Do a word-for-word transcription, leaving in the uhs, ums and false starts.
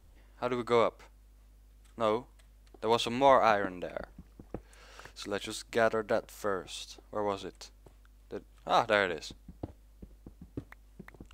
How do we go up? No, there was some more iron there. So let's just gather that first. Where was it? Did, ah, there it is.